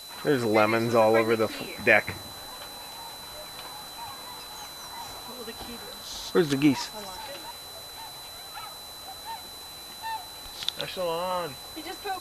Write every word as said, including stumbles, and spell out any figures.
There's lemons all over the deck. What will the key do? Where's the geese? Echelon. You just put